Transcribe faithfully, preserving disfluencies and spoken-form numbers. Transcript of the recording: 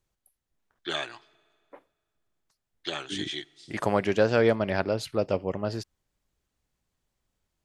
Claro, claro, sí, Y, sí. y como yo ya sabía manejar las plataformas,